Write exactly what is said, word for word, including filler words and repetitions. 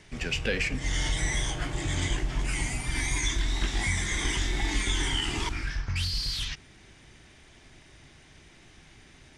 Gestation.